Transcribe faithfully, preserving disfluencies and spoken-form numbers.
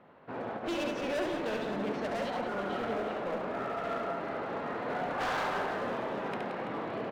Сережа тоже, где собачки получили очко.